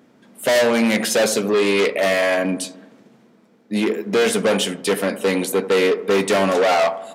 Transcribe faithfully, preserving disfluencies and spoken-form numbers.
following excessively, and the, there's a bunch of different things that they, they don't allow.